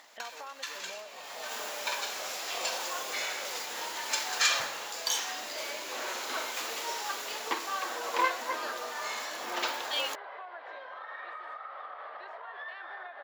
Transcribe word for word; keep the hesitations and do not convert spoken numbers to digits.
And I'll promise you more